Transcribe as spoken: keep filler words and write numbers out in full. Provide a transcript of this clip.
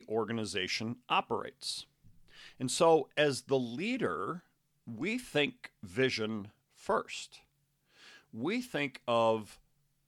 organization operates. And so as the leader, we think vision first. We think of